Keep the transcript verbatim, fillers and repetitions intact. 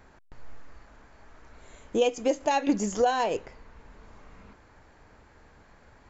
я тебе ставлю дизлайк